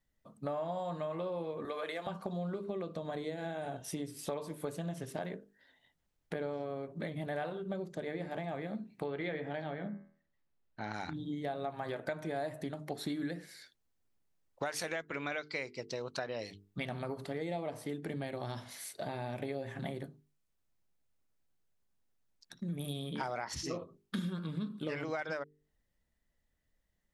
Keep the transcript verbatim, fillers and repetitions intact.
No, no lo, lo vería más como un lujo, lo tomaría si solo si fuese necesario. Pero en general me gustaría viajar en avión, podría viajar en avión Ajá. y a la mayor cantidad de destinos posibles. ¿Cuál sería el primero que, que te gustaría ir? Mira, me gustaría ir a Brasil primero, a, a Río de Janeiro. A Mi, Brasil. lo- ujú, ¿Qué los, lugar de Brasil?